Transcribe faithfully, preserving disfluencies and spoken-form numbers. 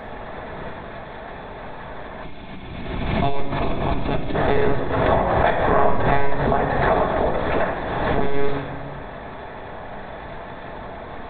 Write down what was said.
Our color concept is dark background and light color for the flags. We use